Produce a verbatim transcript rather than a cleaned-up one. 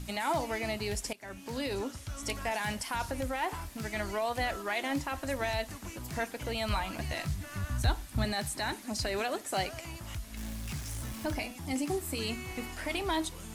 And now what we're going to do is take our blue, stick that on top of the red, and we're going to roll that right on top of the red so it's perfectly in line with it. So when that's done, I'll show you what it looks like. Okay, as you can see, we've pretty much